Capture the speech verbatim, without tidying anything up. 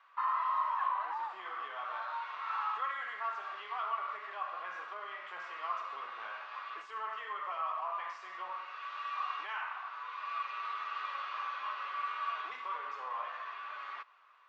There's a few of you out there. For anyone who hasn't, you might want to pick it up, and there's a very interesting article in there. It's a review of uh, our next single. Now, we thought it was alright.